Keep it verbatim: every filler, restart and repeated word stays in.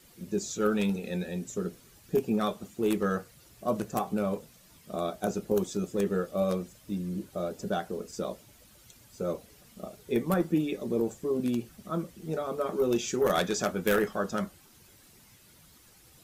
discerning and, and sort of picking out the flavor of the top note uh, as opposed to the flavor of the uh, tobacco itself. So uh, it might be a little fruity. I'm, you know, I'm not really sure. I just have a very hard time